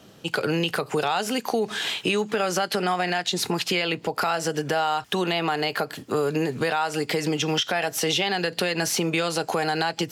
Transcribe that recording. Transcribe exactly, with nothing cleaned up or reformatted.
nikakvu razliku i upravo zato na ovaj način smo htjeli pokazati da tu nema nekakve razlike između muškaraca i žena, da je to jedna simbioza koja na natjecanju